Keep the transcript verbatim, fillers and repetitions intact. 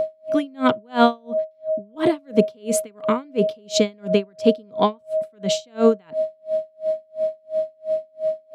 not well, whatever the case, they were on vacation or they were taking off for the show that